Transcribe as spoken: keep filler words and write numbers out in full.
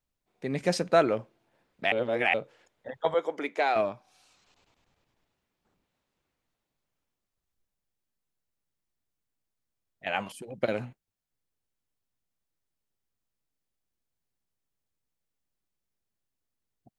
Tienes que aceptarlo. Bueno, pues, claro, es como complicado. Éramos súper.